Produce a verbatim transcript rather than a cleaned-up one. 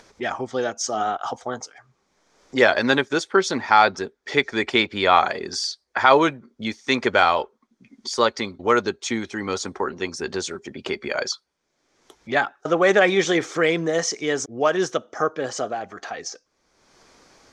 yeah, hopefully that's a helpful answer. Yeah, and then if this person had to pick the K P Is, how would you think about selecting what are the two, three most important things that deserve to be K P Is? Yeah, the way that I usually frame this is, what is the purpose of advertising?